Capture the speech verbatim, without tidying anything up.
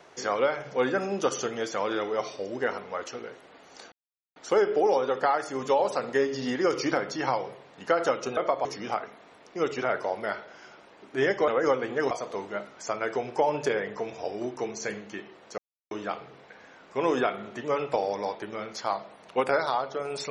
時候咧，我哋因着信嘅時候，我哋就會有好嘅行為出嚟。所以保羅就介紹咗神嘅義呢個主題之後，而家就進入一百八主題。呢、這個主題係講咩啊？另一個係一個另一個八十度嘅，神係咁乾淨、咁好、咁聖潔，就到人講到人點樣墮落、點樣差。我睇下一張。